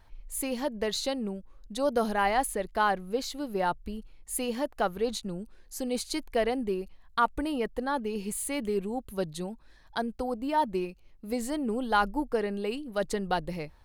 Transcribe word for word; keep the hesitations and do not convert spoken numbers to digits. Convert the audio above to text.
ਸਿਹਤ ਦਰਸ਼ਨ ਨੂੰ ਜੋ ਦੁਹਰਾਇਆ ਸਰਕਾਰ ਵਿਸ਼ਵ ਵਿਆਪੀ ਸਿਹਤ ਕਵਰੇਜ ਨੂੰ ਸੁਨਿਸ਼ਚਿਤ ਕਰਨ ਦੇ ਆਪਣੇ ਯਤਨਾਂ ਦੇ ਹਿੱਸੇ ਦੇ ਰੂਪ ਵਜੋਂ ਅੰਤੋਦਿਆ ਦੇ ਵਿਜ਼ਨ ਨੂੰ ਲਾਗੂ ਕਰਨ ਲਈ ਵਚਨਬੱਧ ਹੈ।